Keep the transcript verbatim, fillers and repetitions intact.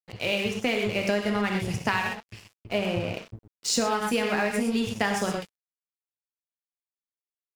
eh, viste el, el, todo el tema manifestar. Eh, yo hacía a veces listas o